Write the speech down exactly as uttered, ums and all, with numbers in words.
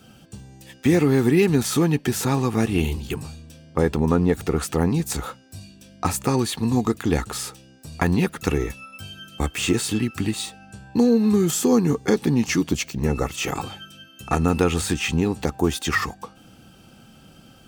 Первое время Соня писала вареньем, поэтому на некоторых страницах осталось много клякс, а некоторые вообще слиплись. Но умную Соню это ни чуточки не огорчало. Она даже сочинила такой стишок.